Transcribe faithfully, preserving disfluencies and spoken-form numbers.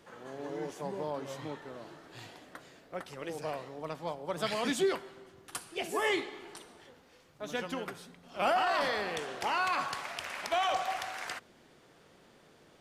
Oh, ça va, il se moque là. Ok, on les a. On va la voir, on va les avoir, on est sûr. Yes. Oui. Ah, j'ai un tour. Ah. Ah. Ah. Bon.